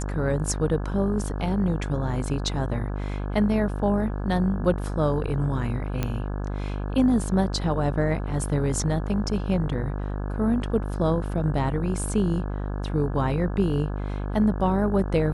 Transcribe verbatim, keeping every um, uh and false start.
currents would oppose and neutralize each other, and therefore none would flow in wire A. Inasmuch, however, as there is nothing to hinder, current would flow from battery C through wire B, and the bar would therefore